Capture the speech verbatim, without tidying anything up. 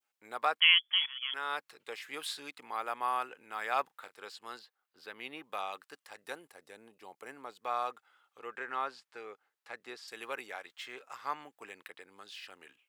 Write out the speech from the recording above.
نباتات دۄشوٕیو سۭتۍ مالا مال نایاب خطرس منٛز زٔمیٖنی باغ تہٕ تھدٮ۪ن تھدٮ۪ن جھونپڑن منٛز باغ روڈینڈرانز تہٕ تھدِ سلور یارِ چھِ اہم کُلٮ۪ن کَٹٮ۪ن منٛز شٲمِل۔